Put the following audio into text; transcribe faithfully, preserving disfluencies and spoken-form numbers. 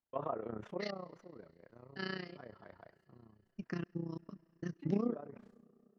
わかる。うん、それはそうだよね。なるほど。はい。はいはいはい。だからもう、なんかボール、